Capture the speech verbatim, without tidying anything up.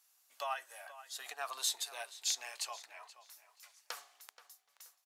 bite there. So you can have a listen to that snare top now.